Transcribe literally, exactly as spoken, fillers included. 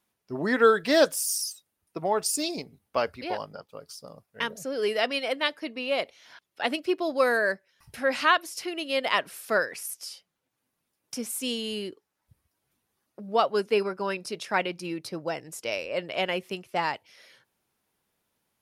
the weirder it gets, the more it's seen by people yeah. on Netflix. So absolutely. I mean, and that could be it. I think people were perhaps tuning in at first to see what was they were going to try to do to Wednesday. And and I think that